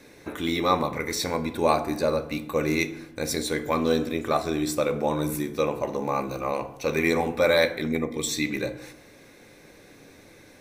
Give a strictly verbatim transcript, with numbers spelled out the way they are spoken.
clima, ma perché siamo abituati già da piccoli, nel senso che quando entri in classe devi stare buono e zitto e non far domande, no? Cioè devi rompere il meno possibile.